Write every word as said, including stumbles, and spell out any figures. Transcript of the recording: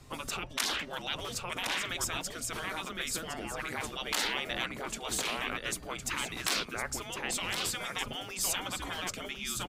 on the top four levels, but that doesn't make sense considering how the base form already has level nine and we have to assume at this point ten is the maximum. So I'm assuming that only some of the cards can be used